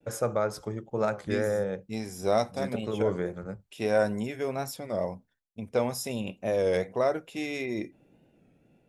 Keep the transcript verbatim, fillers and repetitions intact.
essa base curricular que Ex- é dita pelo Exatamente, ó, governo, né? que é a nível nacional. Então, assim, é claro que